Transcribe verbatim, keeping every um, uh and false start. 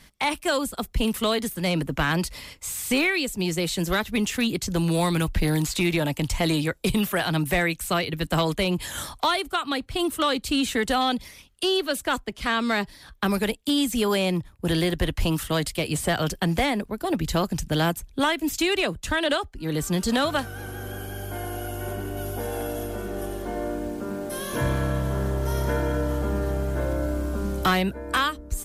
Echoes of Pink Floyd is the name of the band. Serious musicians. We're actually been treated to them warming up here in studio, and I can tell you, you're in for it, and I'm very excited about the whole thing. I've got my Pink Floyd t-shirt on. Eva's got the camera, and we're going to ease you in with a little bit of Pink Floyd to get you settled, and then we're going to be talking to the lads live in studio. Turn it up. You're listening to Nova. I'm absolutely